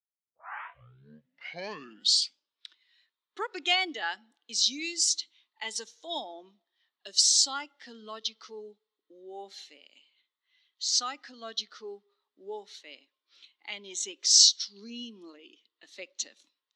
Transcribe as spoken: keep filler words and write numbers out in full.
Pose. Propaganda is used as a form of psychological warfare. Psychological warfare, and is extremely effective.